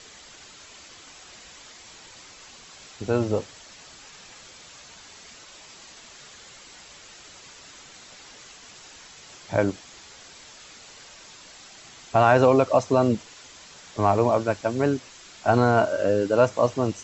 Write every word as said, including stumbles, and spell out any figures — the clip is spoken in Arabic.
بالظبط. حلو. انا عايز اقول لك اصلا معلومه قبل ما اكمل. انا آه، درست اصلا